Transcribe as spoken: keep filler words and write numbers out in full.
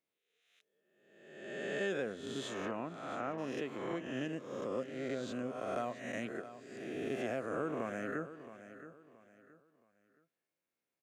Hey there, this is Ron. I want to take a quick minute to let you guys know about Anchor. If you haven't heard about Anchor,